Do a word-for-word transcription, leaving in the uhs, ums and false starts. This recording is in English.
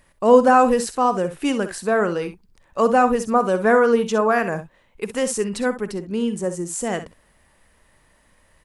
O thou his father, Felix, verily, O thou his mother, verily, Joanna, if this interpreted means as is said.